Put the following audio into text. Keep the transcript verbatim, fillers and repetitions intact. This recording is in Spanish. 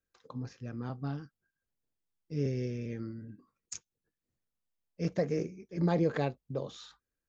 ¿cómo se llamaba? Eh, esta que Mario Kart dos.